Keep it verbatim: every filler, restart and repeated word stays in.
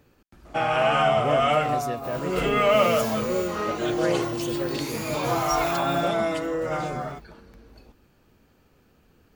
As if everything is great, as if everything is